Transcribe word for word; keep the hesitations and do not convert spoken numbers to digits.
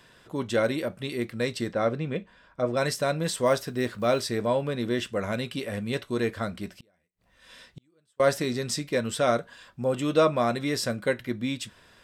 को जारी अपनी एक नई चेतावनी में अफगानिस्तान में स्वास्थ्य देखभाल सेवाओं में निवेश बढ़ाने की अहमियत को रेखांकित किया है। यूएन स्वास्थ्य एजेंसी के अनुसार मौजूदा मानवीय संकट के बीच